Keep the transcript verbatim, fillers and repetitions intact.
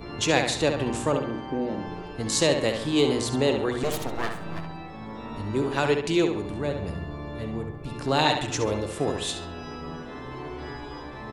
Jack stepped in front of his band and said that he and his men were used to wrestling and knew how to deal with the Redmen and would be glad to join the force.